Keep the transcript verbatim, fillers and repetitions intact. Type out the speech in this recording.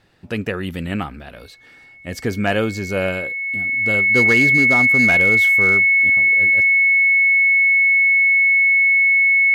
I think they're even in on Meadows. And it's because Meadows is a, you know, the, the Rays moved on from Meadows for, you know, a, a